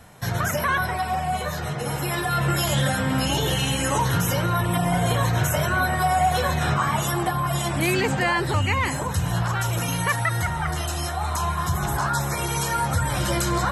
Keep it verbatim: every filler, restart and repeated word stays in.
English dance हो गया।